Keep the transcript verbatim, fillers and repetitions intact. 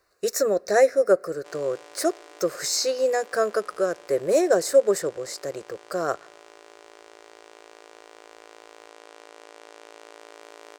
いつも台風が来るとちょっと不思議な感覚があって、目がしょぼしょぼしたりとか、